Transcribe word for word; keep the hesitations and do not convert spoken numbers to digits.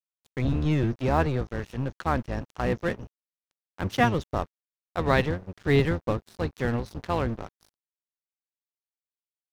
bringing you the audio version of content I have written. I'm Shadowspup, a writer and creator of books like journals and coloring books.